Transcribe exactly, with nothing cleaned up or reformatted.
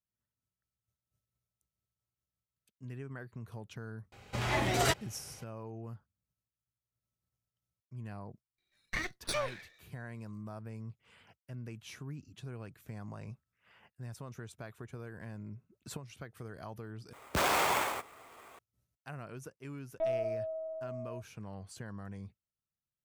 Native American culture is so, you know, tight, caring, and loving, and they treat each other like family, and they have so much respect for each other and so much respect for their elders. I don't know. It was it was a emotional ceremony.